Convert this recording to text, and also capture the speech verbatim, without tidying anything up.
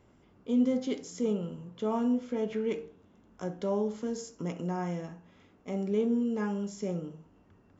Inderjit Singh, John Frederick Adolphus Mcnair and Lim Nang Seng